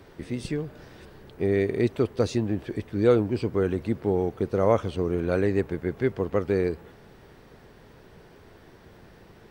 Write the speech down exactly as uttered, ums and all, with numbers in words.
Edificio. Eh, esto está siendo estudiado incluso por el equipo que trabaja sobre la ley de P P P por parte de